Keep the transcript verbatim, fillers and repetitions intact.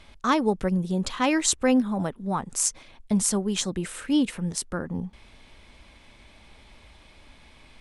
I will bring the entire spring home at once, and so we shall be freed from this burden."